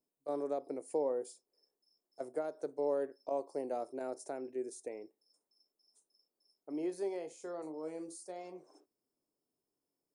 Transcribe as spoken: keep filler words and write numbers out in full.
bundled up into fours. I've got the board all cleaned off. Now it's time to do the stain. I'm using a Sherwin-Williams stain.